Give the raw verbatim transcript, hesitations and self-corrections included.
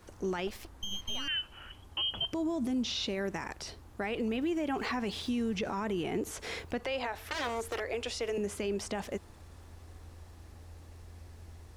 life. People will then share that, right? And maybe they don't have a huge audience, but they have friends that are interested in the same stuff.